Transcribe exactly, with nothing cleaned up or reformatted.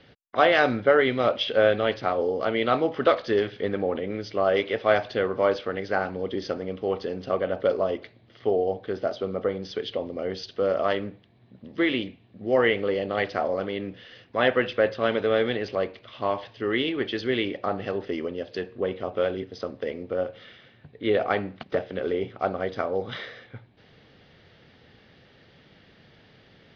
I am very much a night owl. I mean, I'm more productive in the mornings. Like, if I have to revise for an exam or do something important, I'll get up at like four because that's when my brain's switched on the most. But I'm really worryingly a night owl. I mean, my average bedtime at the moment is like half three, which is really unhealthy when you have to wake up early for something. But yeah, I'm definitely a night owl.